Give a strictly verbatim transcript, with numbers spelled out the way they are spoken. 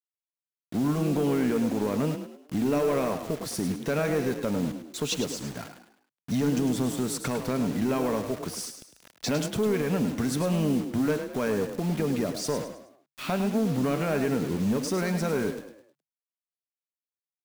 울릉공을 연고로 하는 일라와라 호크스에 입단하게 됐다는 소식이었습니다. 이현중 선수를 스카우트한 일라와라 호크스. 지난주 토요일에는 브리즈번 블랙과의 홈경기에 앞서 한국 문화를 알리는 음력설 행사를